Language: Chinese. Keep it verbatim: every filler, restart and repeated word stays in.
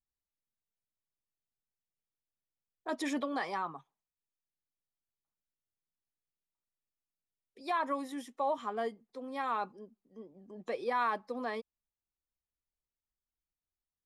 那就是东南亚嘛。亚洲就是包含了东亚、嗯嗯北亚、东南亚。